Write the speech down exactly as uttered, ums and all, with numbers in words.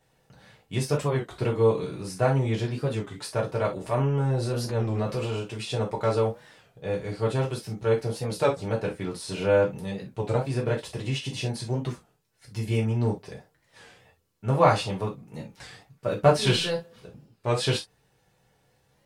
Jest to człowiek, którego zdaniu, jeżeli chodzi o Kickstartera, ufam ze względu na to, że rzeczywiście no, pokazał e, chociażby z tym projektem swoim ostatnim, Matterfields, że e, potrafi zebrać czterdzieści tysięcy funtów w dwie minuty. No właśnie, bo nie, patrzysz, patrzysz